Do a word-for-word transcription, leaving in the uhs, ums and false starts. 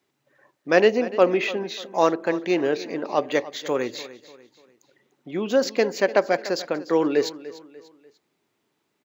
Managing permissions on containers in object storage. Users can set up access control lists.